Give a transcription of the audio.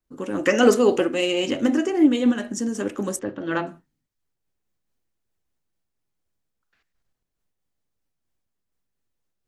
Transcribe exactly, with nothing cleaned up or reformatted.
ocurre, aunque no los juego, pero me, me entretienen y me llama la atención de saber cómo está el panorama.